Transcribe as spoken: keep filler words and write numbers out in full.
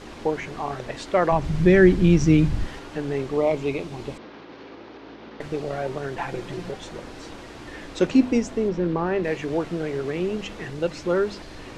portion are. They start off very easy and then gradually get more difficult. Exactly where I learned how to do lip slurs. So keep these things in mind as you're working on your range and lip slurs.